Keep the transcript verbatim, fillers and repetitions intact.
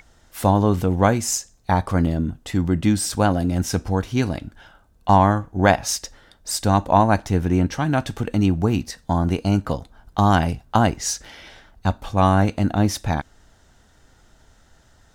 Follow the RICE acronym to reduce swelling and support healing. R, rest. Stop all activity and try not to put any weight on the ankle. I, ice. Apply an ice pack.